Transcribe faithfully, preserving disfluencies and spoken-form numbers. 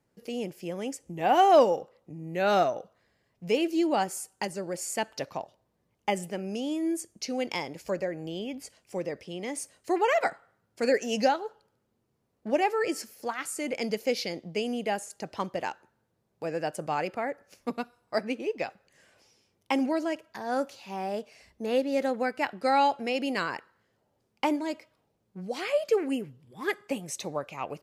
and feelings? No, no. They view us as a receptacle, as the means to an end for their needs, for their penis, for whatever, for their ego. Whatever is flaccid and deficient, they need us to pump it up, whether that's a body part or the ego. And we're like, okay, maybe it'll work out. Girl, maybe not. And like, why do we want things to work out with